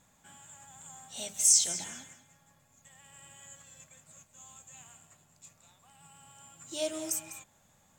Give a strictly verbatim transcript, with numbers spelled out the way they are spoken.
حفظ شدم. یه روز